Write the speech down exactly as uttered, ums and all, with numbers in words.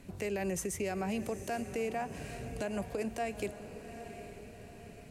La necesidad más importante era darnos cuenta de que